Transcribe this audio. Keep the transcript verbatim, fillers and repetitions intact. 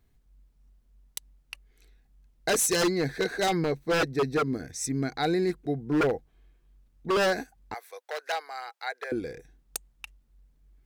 Esiae nye xexea me ƒe dzedzeme si me alilikpo blɔ kple avekɔ dama aɖe le.